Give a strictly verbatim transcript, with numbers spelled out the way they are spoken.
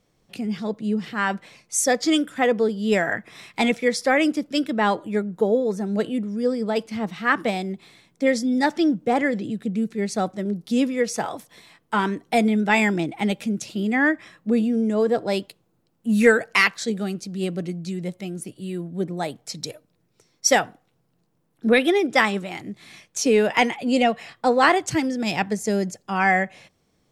can help you have such an incredible year. And if you're starting to think about your goals and what you'd really like to have happen, there's nothing better that you could do for yourself than give yourself um, an environment and a container where you know that like you're actually going to be able to do the things that you would like to do. So we're going to dive in to, and you know, a lot of times my episodes are